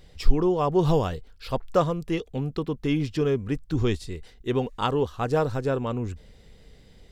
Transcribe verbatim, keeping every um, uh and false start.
ঝোড়ো আবহাওয়ায় সপ্তাহান্তে অন্তত তেইশ জনের মৃত্যু হয়েছে এবং আরও হাজার হাজার মানুষ